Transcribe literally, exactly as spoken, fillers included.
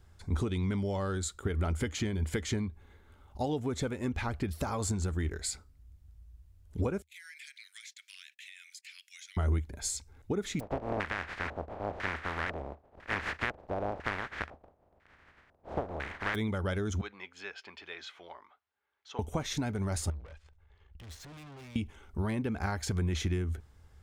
including memoirs, creative nonfiction, and fiction, all of which have impacted thousands of readers. What if Karen hadn't rushed to buy Pam's Cowboys Are My Weakness? What if she... writing by writers wouldn't exist in today's form? So a question I've been wrestling with. Do seemingly random acts of initiative